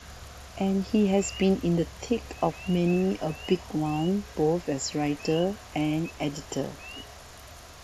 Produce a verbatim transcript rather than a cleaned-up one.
and he has been in the thick of many a big one both as writer and editor.